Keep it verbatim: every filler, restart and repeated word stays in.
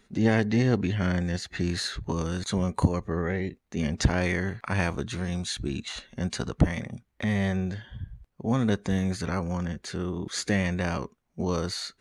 The idea behind this piece was to incorporate the entire I Have a Dream speech into the painting. And one of the things that I wanted to stand out was